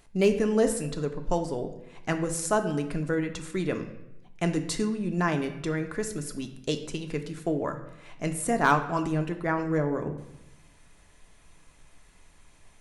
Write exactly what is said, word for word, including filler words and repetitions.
Nathan listened to the proposal and was suddenly converted to freedom, and the two united during Christmas week eighteen fifty-four and set out on the Underground Railroad.